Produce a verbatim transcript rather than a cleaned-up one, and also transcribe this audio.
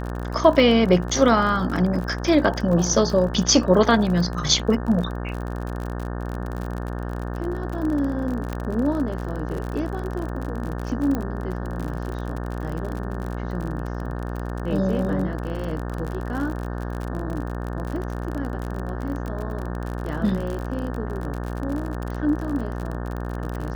컵에 맥주랑 아니면 칵테일 같은 거 있어서 빛이 걸어다니면서 마시고 했던 것 같아요. 캐나다는 공원에서 이제 일반적으로 뭐 지붕 없는 데서는 마실 수 없다 이런 규정은 있어. 근데 이제 어. 만약에 거기가 어, 어, 페스티벌 같은 거 해서 야외 음. 테이블을 넣고 상점에서 이렇게